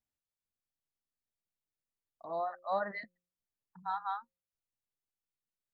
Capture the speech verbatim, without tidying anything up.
और और जैसे हाँ हाँ।